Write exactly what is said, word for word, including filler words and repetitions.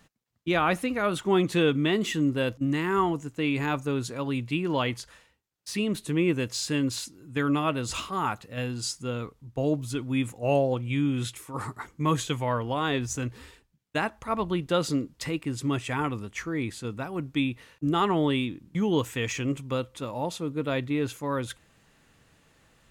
Yeah, I think I was going to mention that now that they have those L E D lights, seems to me that since they're not as hot as the bulbs that we've all used for most of our lives, then that probably doesn't take as much out of the tree. So that would be not only fuel efficient, but uh, also a good idea as far as